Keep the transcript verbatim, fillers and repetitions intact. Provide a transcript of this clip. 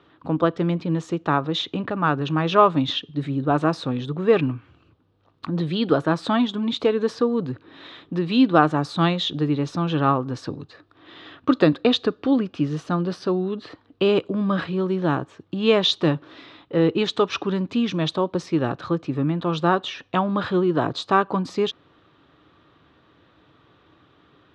completamente inaceitáveis em camadas mais jovens, devido às ações do Governo, devido às ações do Ministério da Saúde, devido às ações da Direção-Geral da Saúde. Portanto, esta politização da saúde é uma realidade e esta, este obscurantismo, esta opacidade relativamente aos dados é uma realidade, está a acontecer.